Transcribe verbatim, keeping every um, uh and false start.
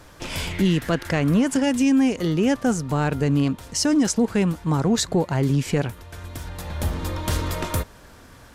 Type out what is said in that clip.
І пад канец гадзіны лета з бардамі. Сёння слухаем Маруську Аліфер.